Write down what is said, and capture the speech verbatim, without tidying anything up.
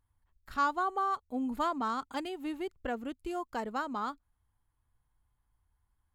ખાવામાં, ઊંઘવામાં અને વિવિધ પ્રવૃત્તિઓ કરવામાં